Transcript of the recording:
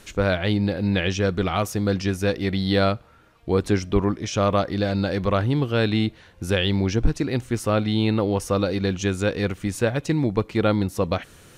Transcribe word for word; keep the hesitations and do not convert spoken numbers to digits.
تشبه عين النعجة بالعاصمة الجزائرية. وتجدر الإشارة إلى أن إبراهيم غالي زعيم جبهة الانفصاليين وصل إلى الجزائر في ساعة مبكرة من صباح